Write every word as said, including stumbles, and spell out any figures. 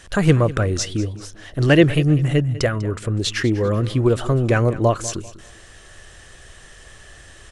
Tie him up by his heels, and let him hang head downward from this tree whereon he would have hung gallant Locksley.